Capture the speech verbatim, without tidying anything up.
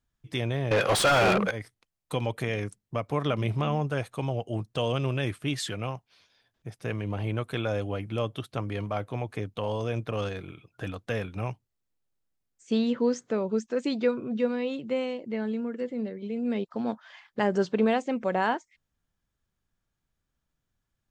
Tiene, o sea, eh, como que va por la misma onda, es como un todo en un edificio, ¿no? Este, me imagino que la de White Lotus también va como que todo dentro del, del hotel, ¿no? Sí, justo, justo sí, yo, yo me vi de, de Only Murders in the Building, me vi como las dos primeras temporadas